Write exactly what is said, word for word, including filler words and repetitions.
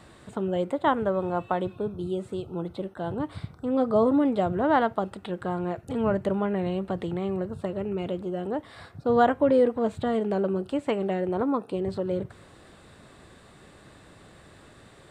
சமுதாயத்தை சார்ந்தவங்க. படிப்பு பிஎஸ்சி முடிச்சிருக்காங்க. இவங்க கவர்மெண்ட் ஜாபில் வேலை பார்த்துட்ருக்காங்க. இவங்களோட திருமண நிலையம் பார்த்திங்கன்னா இவங்களுக்கு செகண்ட் மேரேஜ் தாங்க. ஸோ வரக்கூடியவருக்கு ஃபஸ்ட்டாக இருந்தாலும் ஓகே, செகண்டாக இருந்தாலும் ஓகேன்னு சொல்லியிருக்கு.